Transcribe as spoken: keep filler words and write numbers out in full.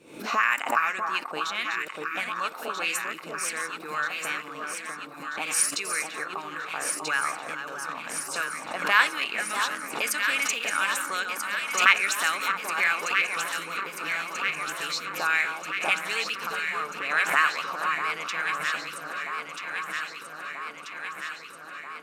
pad out of the equation and look for ways that you can serve your family and steward your own heart well in those moments. So evaluate your emotions. It's okay to take an honest look at yourself and figure out what you're thinking, what you're feeling, what your motivations are, and really becoming more aware of that will help you manage your emotions.